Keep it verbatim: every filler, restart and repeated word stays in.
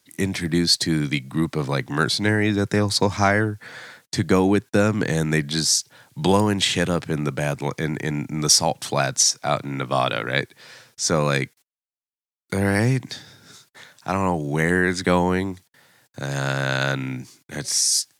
introduced to the group of like mercenaries that they also hire to go with them, and they just blowing shit up in the bad in, in, in the salt flats out in Nevada, right? So like, all right, I don't know where it's going, and it's